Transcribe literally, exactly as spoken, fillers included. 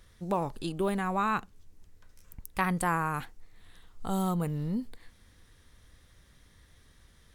บอกอีกด้วยนะว่าการจะเออเหมือน